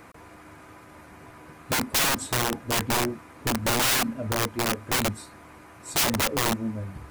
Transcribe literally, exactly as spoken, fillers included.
"He thought so that you could go on about your dreams," said the old woman.